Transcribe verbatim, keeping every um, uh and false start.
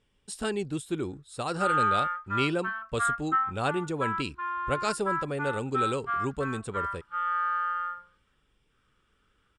రాజస్థానీ దుస్తులు సాధారణంగా నీలం, పసుపు, నారింజ వంటి ప్రకాశవంతమైన రంగులలో రూపొందించబడతాయి.